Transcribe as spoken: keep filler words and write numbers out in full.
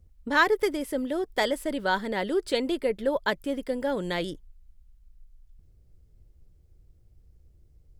భారతదేశంలో తలసరి వాహనాలు చండీగఢ్లో అత్యధికంగా ఉన్నాయి.